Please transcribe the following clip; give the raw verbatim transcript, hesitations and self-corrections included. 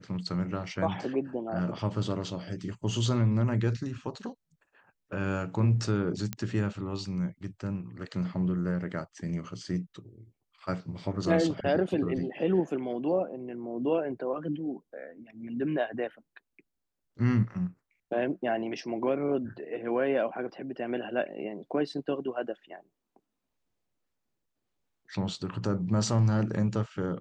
مستمرة عشان صح جدا على آه، فكرة. أحافظ على صحتي، خصوصا إن أنا جات لي فترة آه، كنت زدت فيها في الوزن جدا، لكن الحمد لله رجعت تاني وخسيت، ومحافظ على لا انت صحتي عارف ال- الفترة دي. الحلو في الموضوع ان الموضوع انت واخده آه، يعني من ضمن اهدافك. امم أمم. فاهم؟ يعني مش مجرد هواية او حاجة بتحب تعملها، لا يعني كويس انت واخده هدف يعني. خلاص دي كنت مثلا، هل أنت في